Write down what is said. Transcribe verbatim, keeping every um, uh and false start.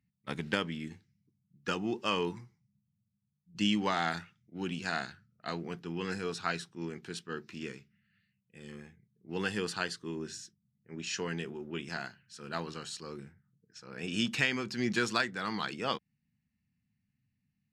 like a W, double O, D Y, Woody High. I went to Woodland Hills High School in Pittsburgh, P A. And Woodland Hills High School is, and we shortened it with Woody High. So that was our slogan. So he came up to me just like that. I'm like, yo.